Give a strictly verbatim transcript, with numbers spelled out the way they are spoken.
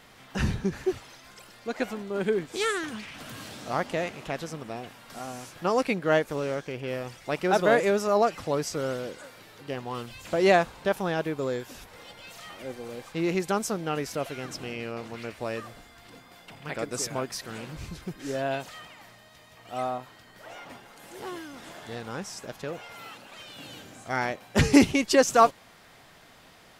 Look at the moves. Yeah. Okay, he catches him with that. Uh, Not looking great for Leoka here. Like it was very, it was a lot closer game one. But yeah, definitely I do believe. I believe. He, he's done some nutty stuff against me uh, when we've played. Oh my I god, the smoke that. screen. Yeah. Uh. Yeah, nice. F tilt. Alright. He just up.